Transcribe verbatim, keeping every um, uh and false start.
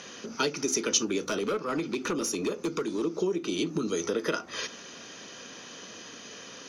ஐக்கிய தேசிய கட்சியினுடைய தலைவர் ரணில் விக்ரமசிங்கே இப்படி ஒரு கோரிக்கையை முன்வைத்திருக்கிறார்.